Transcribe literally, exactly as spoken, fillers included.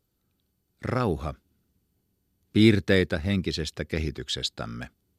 Rauha. Piirteitä henkisestä kehityksestämme.